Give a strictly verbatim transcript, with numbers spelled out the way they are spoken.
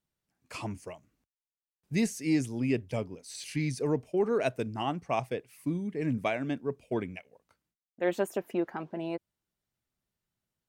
come from? This is Leah Douglas. She's a reporter at the nonprofit Food and Environment Reporting Network. There's just a few companies